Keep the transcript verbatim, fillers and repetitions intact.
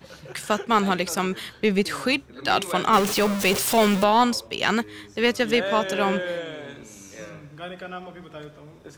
För att man har liksom blivit skyddad från allt jobbigt från barnsben. Det vet jag vi pratade om.